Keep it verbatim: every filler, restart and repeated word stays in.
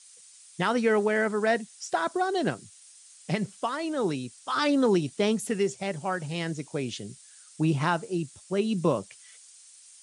Now that you're aware of a red, stop running them. And finally, finally, thanks to this head, heart, hands equation, we have a playbook